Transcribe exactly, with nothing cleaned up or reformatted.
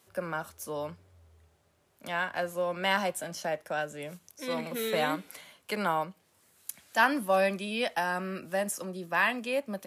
gemacht, so. Ja, also Mehrheitsentscheid quasi, so mhm. ungefähr. Genau. Dann wollen die, ähm, wenn es um die Wahlen geht, mit